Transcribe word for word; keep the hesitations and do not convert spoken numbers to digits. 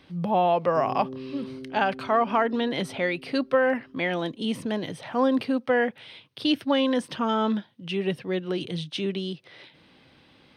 Barbara. Uh, Carl Hardman is Harry Cooper. Marilyn Eastman is Helen Cooper. Keith Wayne is Tom. Judith Ridley is Judy.